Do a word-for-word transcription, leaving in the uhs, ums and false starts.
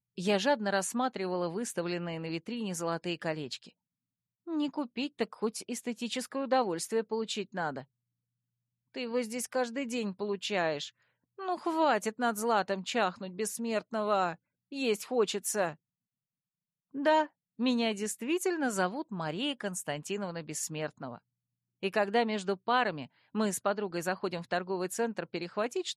Я жадно рассматривала выставленные на витрине золотые колечки. Не купить, так хоть эстетическое удовольствие получить надо. Ты его здесь каждый день получаешь. Ну, хватит над златом чахнуть, бессмертного. Есть хочется. Да, меня действительно зовут Мария Константиновна Бессмертного. И когда между парами мы с подругой заходим в торговый центр перехватить